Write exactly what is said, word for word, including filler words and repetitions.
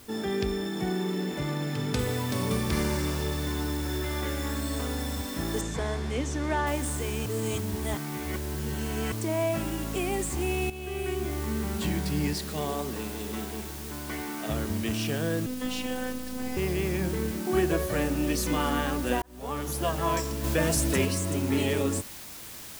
sun is rising, the day is here. Duty is calling, our mission, mission clear. With a friendly smile that warms the heart, best tasting meals